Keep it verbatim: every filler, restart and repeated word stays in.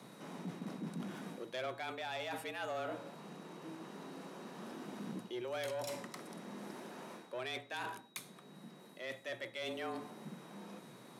Usted lo cambia ahí a afinador y luego conecta este pequeño